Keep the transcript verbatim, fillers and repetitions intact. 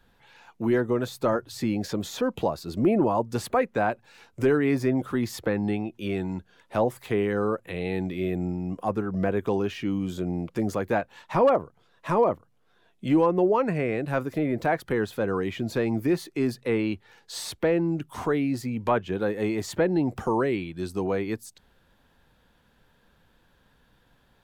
we are going to start seeing some surpluses. Meanwhile, despite that, there is increased spending in healthcare and in other medical issues and things like that. However, however, you on the one hand have the Canadian Taxpayers Federation saying this is a spend crazy budget, a, a spending parade is the way it's